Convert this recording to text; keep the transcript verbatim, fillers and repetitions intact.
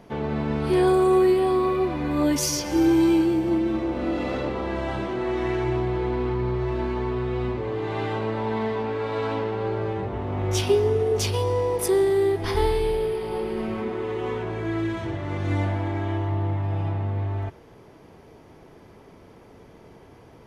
悠悠我心，轻轻自佩，